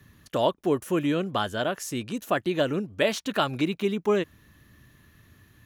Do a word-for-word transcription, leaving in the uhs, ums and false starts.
Stock पोर्टफोलियोन बाजाराक सेगीत फाटीं घालून बॅश्ट कामगिरी केली पळय.